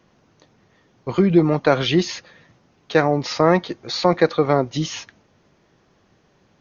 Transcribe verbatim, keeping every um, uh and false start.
Rue de Montargis, quarante-cinq, cent quatre-vingt-dix